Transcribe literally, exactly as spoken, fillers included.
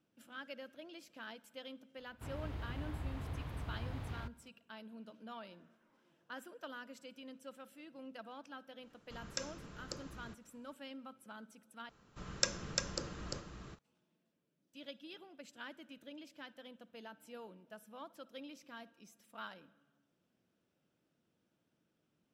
Die Frage der Dringlichkeit der Interpellation einundfünfzig zweiundzwanzig hundertneun. Als Unterlage steht Ihnen zur Verfügung der Wortlaut der Interpellation vom achtundzwanzigsten November zweitausendzwei. Die Regierung bestreitet die Dringlichkeit der Interpellation. Das Wort zur Dringlichkeit ist frei.